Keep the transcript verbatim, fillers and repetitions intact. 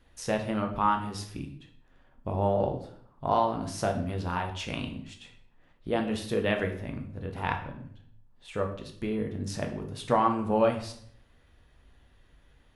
set him upon his feet. Behold, all on a sudden his eye changed. He understood everything that had happened, stroked his beard, and said with a strong voice,